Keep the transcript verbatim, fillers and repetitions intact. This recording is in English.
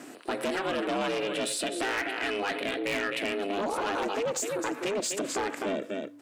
Like, they have an ability to just sit back and, like, be entertained and let fly. I think it's, I think it's the fact that, that